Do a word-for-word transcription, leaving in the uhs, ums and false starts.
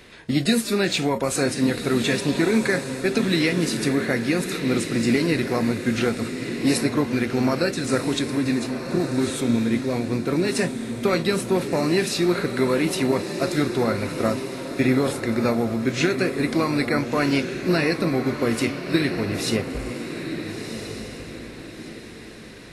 Единственное, чего опасаются некоторые участники рынка, это влияние сетевых агентств на распределение рекламных бюджетов. Если крупный рекламодатель захочет выделить круглую сумму на рекламу в интернете, то агентство вполне в силах отговорить его от виртуальных трат. Переверстка годового бюджета рекламной кампании на это могут пойти далеко не все.